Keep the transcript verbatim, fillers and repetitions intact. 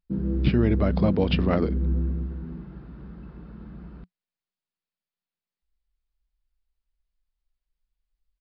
Curated by Club Ultraviolet.